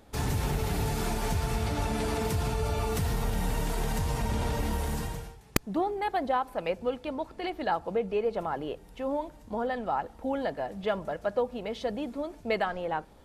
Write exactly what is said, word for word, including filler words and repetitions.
धुंध ने पंजाब समेत मुल्क के मुख्तलिफ इलाकों में डेरे जमा लिए। चुहुंग, मोहलनवाल, फूलनगर, जंबर, पतोकी में शदीद धुंध, मैदानी इलाकों